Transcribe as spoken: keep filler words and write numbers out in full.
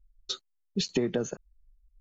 status